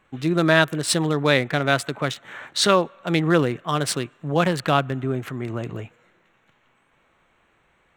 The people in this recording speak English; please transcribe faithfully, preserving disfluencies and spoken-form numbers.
Do the math in a similar way and kind of ask the question. So, I mean, really, honestly, what has God been doing for me lately?